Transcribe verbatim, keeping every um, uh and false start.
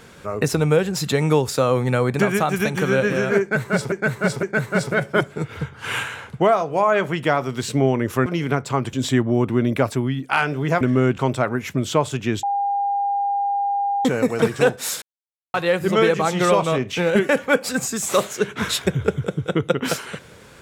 No. It's an emergency jingle, so, you know, we didn't have time to think of it. Yeah. Well, why have we gathered this morning for... We haven't even had time to see award-winning gutter, we, and we haven't emerged contact Richmond sausages where they talk... idea if this will be a banger sausage. Or not. Yeah. Emergency sausage.